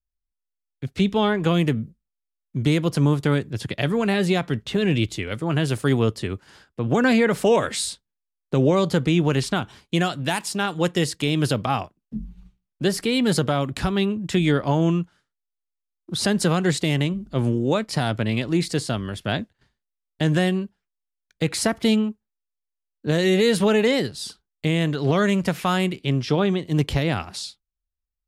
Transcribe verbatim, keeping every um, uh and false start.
if people aren't going to be able to move through it, that's okay. Everyone has the opportunity to. Everyone has a free will to. But we're not here to force the world to be what it's not. You know, that's not what this game is about. This game is about coming to your own sense of understanding of what's happening, at least to some respect, and then accepting that it is what it is and learning to find enjoyment in the chaos.